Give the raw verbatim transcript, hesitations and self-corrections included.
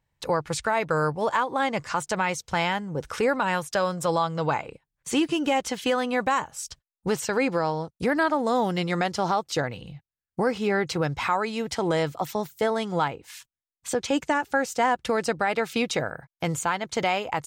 or prescriber will outline a customized plan with clear milestones along the way, so you can get to feeling your best. With Cerebral, you're not alone in your mental health journey. We're here to empower you to live a fulfilling life. So take that first step towards a brighter future and sign up today at